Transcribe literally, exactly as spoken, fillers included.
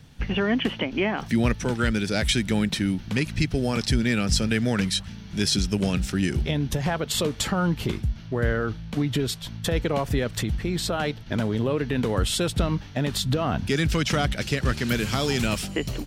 Because they're interesting, yeah. If you want a program that is actually going to make people want to tune in on Sunday mornings, this is the one for you. And to have it so turnkey, where we just take it off the F T P site, and then we load it into our system, and it's done. Get InfoTrack. I can't recommend it highly enough. It's